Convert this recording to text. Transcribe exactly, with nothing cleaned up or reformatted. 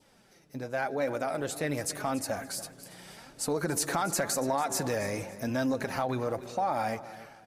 into that way without understanding its context. So look at its context a lot today, and then look at how we would apply